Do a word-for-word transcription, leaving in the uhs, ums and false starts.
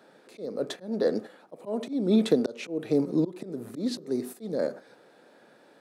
Kim attending a party meeting that showed him looking visibly thinner.